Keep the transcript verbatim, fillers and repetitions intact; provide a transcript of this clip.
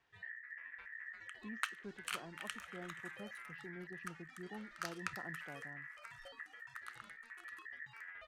Dies führte zu einem offiziellen Protest der chinesischen Regierung bei den Veranstaltern.